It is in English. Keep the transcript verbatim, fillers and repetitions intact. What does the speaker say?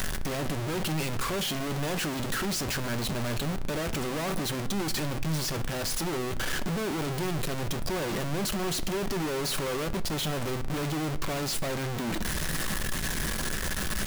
The act of breaking and crushing would naturally decrease the tremendous momentum, but after the rock was reduced and the pieces had passed through, the boat would again come into play, and once more split the rails for a repetition of the regular prize-fighting duty.